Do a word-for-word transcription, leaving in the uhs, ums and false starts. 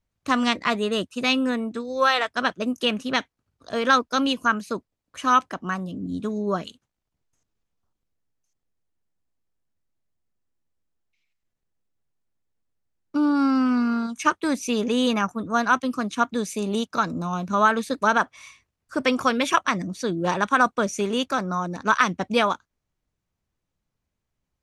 ทำงานอดิเรกที่ได้เงินด้วยแล้วก็แบบเล่นเกมที่แบบเอ้ยเราก็มีความสุขชอบกับมันอย่างนี้ด้วยอืมชอบดูซีรีส์นะคุณอ้วนอ้อเป็นคนชอบดูซีรีส์ก่อนนอนเพราะว่ารู้สึกว่าแบบคือเป็นคนไม่ชอบอ่านหนังสืออะแล้วพอเราเปิดซีรีส์ก่อนนอนอะเราอ่านแป๊บเดียวอะ